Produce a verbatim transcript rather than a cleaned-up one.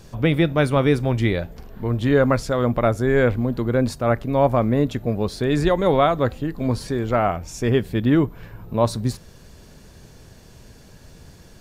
Bem-vindo mais uma vez, bom dia. Bom dia, Marcelo, é um prazer muito grande estar aqui novamente com vocês. E ao meu lado aqui, como você já se referiu, nosso vice